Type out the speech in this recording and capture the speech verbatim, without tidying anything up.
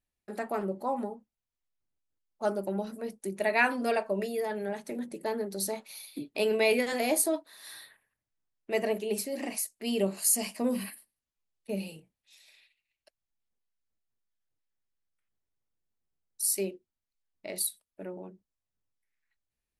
cuenta cuando como. Cuando como me estoy tragando la comida, no la estoy masticando. Entonces, en medio de eso, me tranquilizo y respiro. O sea, es como que sí, eso, pero bueno.